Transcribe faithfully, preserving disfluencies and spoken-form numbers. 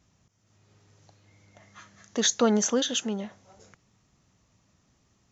ты что не слышишь меня